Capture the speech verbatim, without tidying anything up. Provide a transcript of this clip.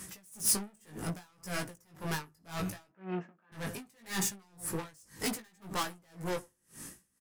just a solution about uh, the Temple Mount, about uh, bringing some kind of an international force, international body that will